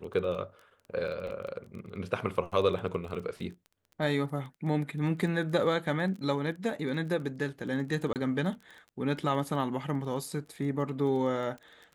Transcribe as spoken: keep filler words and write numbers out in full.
وكده آه، نرتاح من الفرهده اللي احنا كنا هنبقى فيه. ايوه فاهم. ممكن ممكن نبدأ بقى كمان، لو نبدأ يبقى نبدأ بالدلتا، لان الدلتا تبقى جنبنا، ونطلع مثلا على البحر المتوسط في برضو آه،